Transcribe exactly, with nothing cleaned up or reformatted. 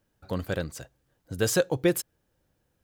konference. Zde se opět